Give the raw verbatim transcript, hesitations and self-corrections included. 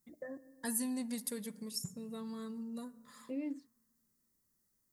Azimli bir çocukmuşsun zamanında. Evet,